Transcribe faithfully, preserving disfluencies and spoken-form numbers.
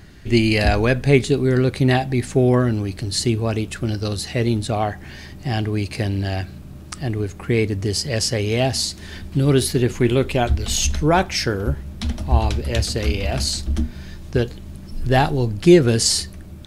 The uh, web page that we were looking at before, and we can see what each one of those headings are, and we can uh, and we've created this S A S. Notice that if we look at the structure of S A S, that that will give us